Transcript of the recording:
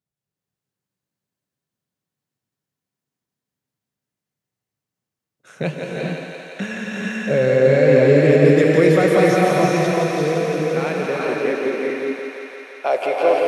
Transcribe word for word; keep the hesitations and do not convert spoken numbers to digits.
É, e aí depois vai fazer a roda de capoeira comunitária, né? Porque aqui